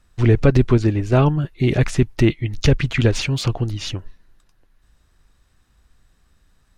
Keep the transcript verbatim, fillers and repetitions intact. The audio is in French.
ne voulait pas déposer les armes et accepter une capitulation sans condition.